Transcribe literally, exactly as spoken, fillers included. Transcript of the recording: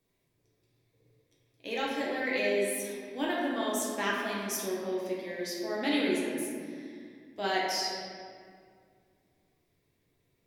Adolf Hitler is one of the most baffling historical figures for many reasons, but